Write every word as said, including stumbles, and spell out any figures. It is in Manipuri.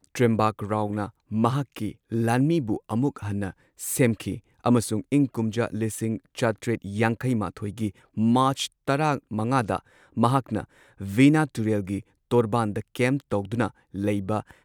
ꯇ꯭ꯔꯤꯝꯕꯛꯔꯥꯎꯅ ꯃꯍꯥꯛꯀꯤ ꯂꯥꯟꯃꯤꯕꯨ ꯑꯃꯨꯛ ꯍꯟꯅ ꯁꯦꯝꯈꯤ ꯑꯃꯁꯨꯡ ꯏꯪ ꯀꯨꯝꯖꯥ ꯂꯤꯁꯤꯡ ꯆꯥꯇ꯭ꯔꯦꯠ ꯌꯥꯡꯈꯩ ꯃꯥꯊꯣꯏꯒꯤ ꯃꯥꯔꯆ ꯇꯔꯥꯃꯉꯥꯗ ꯃꯍꯥꯛꯅ ꯚꯦꯟꯅꯥ ꯇꯨꯔꯦꯜꯒꯤ ꯇꯣꯔꯕꯥꯟꯗ ꯀꯦꯝꯞ ꯇꯧꯗꯨꯅ ꯂꯩꯕ